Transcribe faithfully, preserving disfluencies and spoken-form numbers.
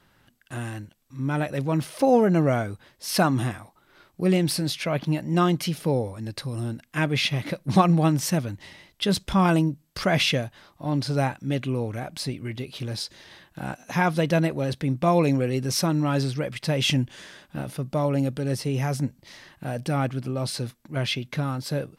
And Malek, they've won four in a row, somehow. Williamson striking at ninety-four in the tournament. Abhishek at one seventeen. Just piling pressure onto that middle order. Absolutely ridiculous. Uh, how have they done it? Well, it's been bowling, really. The Sunrisers' reputation uh, for bowling ability hasn't uh, died with the loss of Rashid Khan. So